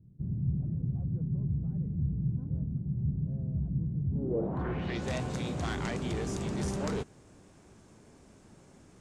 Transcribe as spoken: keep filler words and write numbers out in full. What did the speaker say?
Presenting my ideas in this forum.